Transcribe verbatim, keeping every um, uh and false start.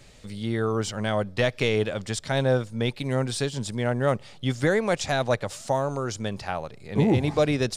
years or now a decade of just kind of making your own decisions and being on your own. You very much have like a farmer's mentality. And Ooh. Anybody that's